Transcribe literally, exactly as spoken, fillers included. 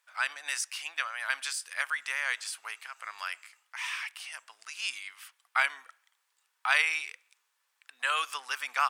I'm in his kingdom. I mean, I'm just, every day I just wake up and I'm like, ah, I can't believe I'm, I know the living God.